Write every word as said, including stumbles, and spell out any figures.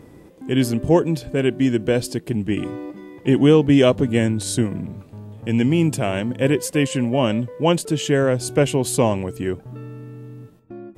It is important that it be the best it can be. It will be up again soon. In the meantime, Edit Station one wants to share a special song with you.